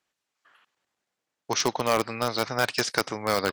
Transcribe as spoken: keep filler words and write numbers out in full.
O şokun ardından zaten herkes katılmaya odaklandı.